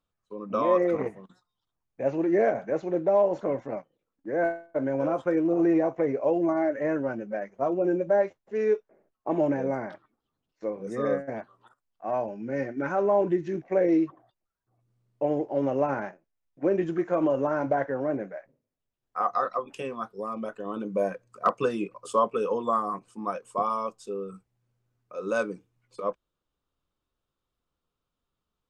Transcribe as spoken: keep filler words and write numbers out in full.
That's where the dogs yeah. come from. That's what, yeah, that's where the dogs come from. Yeah, man. When I play Little League, I play O line and running back. If I went in the backfield, I'm on that line. So yes, yeah. Sir. Oh man. Now, how long did you play on on the line? When did you become a linebacker and running back? I, I became like a linebacker and running back. I played, so I played O line from like five to eleven. So I